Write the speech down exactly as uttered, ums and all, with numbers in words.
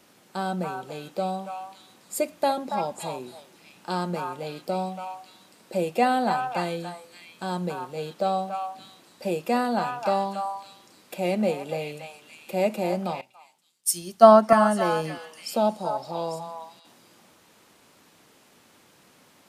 阿彌利多，悉耽婆毗，阿彌利多，毗迦蘭帝，阿彌利多，毗迦蘭多，茄彌利，茄茄羅，只多加利，娑婆訶。